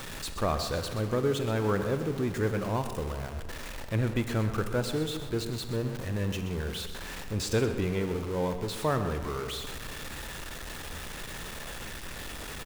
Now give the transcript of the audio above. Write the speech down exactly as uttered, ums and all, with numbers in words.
this process, my brothers and I were inevitably driven off the lab and have become professors, businessmen, and engineers, instead of being able to grow up as farm laborers.